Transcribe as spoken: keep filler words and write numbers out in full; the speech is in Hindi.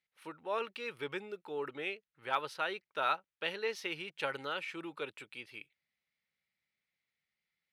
फुटबॉल के विभिन्न कोड में व्यावसायिकता पहले से ही चढ़ना शुरू कर चुकी थी।